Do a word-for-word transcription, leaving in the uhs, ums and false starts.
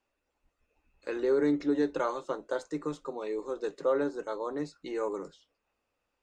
El libro incluye trabajos fantásticos como dibujos de troles, dragones y ogros.